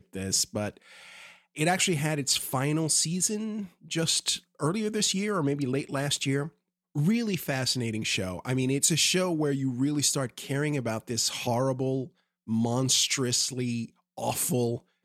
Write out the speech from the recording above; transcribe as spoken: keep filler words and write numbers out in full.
this, but it actually had its final season just earlier this year or maybe late last year. Really fascinating show. I mean, it's a show where you really start caring about this horrible, monstrously awful